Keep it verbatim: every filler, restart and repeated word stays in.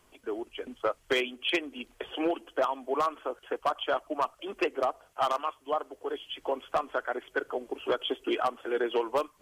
de urgență. Pe incendii, pe smurt, pe ambulanță se face acum integrat. A rămas doar București și Constanța, care sper că în cursul acestui an să le rezolvăm.